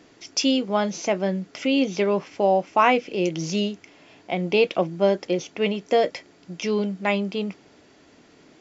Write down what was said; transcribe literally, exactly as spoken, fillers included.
T one seven three zero four five eight Z and date of birth is twenty third June nineteen